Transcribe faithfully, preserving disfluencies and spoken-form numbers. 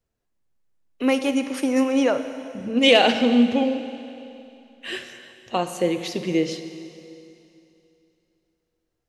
Meio que é tipo o fim da humanidade. Yeah, um pum. Pá, sério, que estupidez.